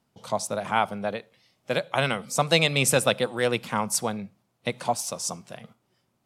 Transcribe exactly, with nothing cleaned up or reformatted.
cost that I have, and that it, that it, I don't know, something in me says like it really counts when it costs us something.